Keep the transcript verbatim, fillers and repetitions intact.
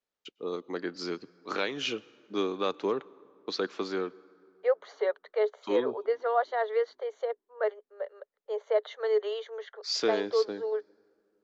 uh, como é que é dizer, tipo, range de, de ator, consegue fazer. Eu percebo o que queres dizer. Tudo. O Denzel Washington às vezes tem, sempre, tem certos maneirismos que sim, têm todos sim. os